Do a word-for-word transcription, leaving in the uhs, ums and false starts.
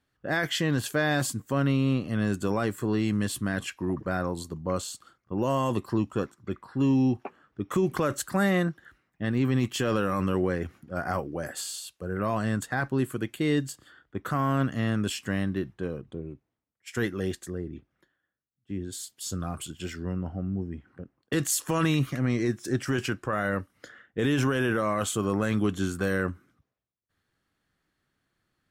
The action is fast and funny and is delightfully mismatched group battles the bus, the law, the Ku Klux, the Ku, the Ku Klux Klan, and even each other on their way uh, out west. But it all ends happily for the kids, the con, and the stranded, uh, the straight-laced lady. Jesus, synopsis just ruined the whole movie. But it's funny. I mean, it's it's Richard Pryor. It is rated R, so the language is there.